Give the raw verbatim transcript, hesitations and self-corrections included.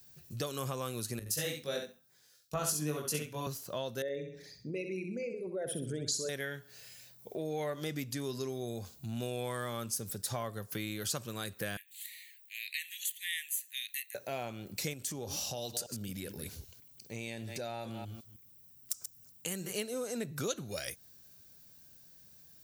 Don't know how long it was going to take, but possibly that would take both all day. Maybe, maybe go grab some drinks later, or maybe do a little more on some photography or something like that. And those plans um, came to a halt immediately, and um, and in in a good way.